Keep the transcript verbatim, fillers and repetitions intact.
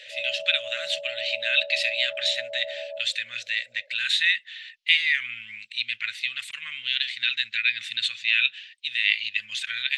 sino súper audaz, súper original, que seguía presente los temas de, de clase, eh, y me pareció una forma muy original de entrar en el cine social y de, y de mostrar